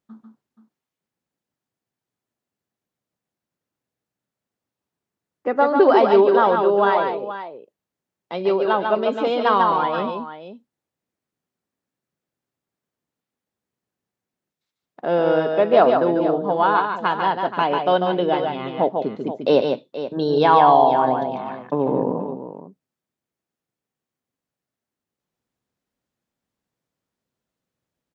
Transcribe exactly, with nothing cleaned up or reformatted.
ก็ต้องดูอายุเราด้วยอายุเราก็ไม่ใช่น้อยเออก็เดี๋ยวดูเพราะว่าฉันอาจจะไปต้นเดือนเนี้ยหกถึงสิบเอ็ดมียออะไรเงี้ยโอ้